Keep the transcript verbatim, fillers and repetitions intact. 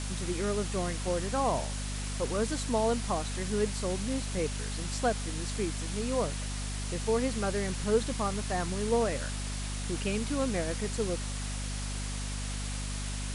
to the Earl of Dorincourt at all, but was a small impostor who had sold newspapers and slept in the streets of New York before his mother imposed upon the family lawyer, who came to America to look